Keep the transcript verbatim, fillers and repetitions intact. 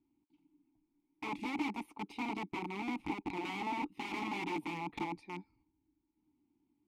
Und jeder diskutierte Bewohner von Palermo, wer der Mörder sein könnte.